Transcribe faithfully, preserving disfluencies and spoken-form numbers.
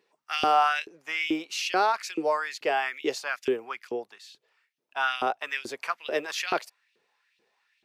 Uh, the Sharks and Warriors game yesterday afternoon, we called this. Uh, and there was a couple, of, and the Sharks